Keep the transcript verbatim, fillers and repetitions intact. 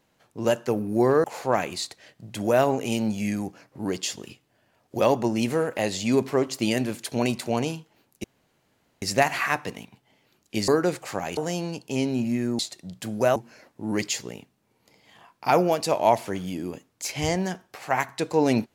Let the word of Christ dwell in you richly. Well, believer, as you approach the end of twenty twenty, is that happening? Is the word of Christ dwelling in you dwell richly? I want to offer you ten practical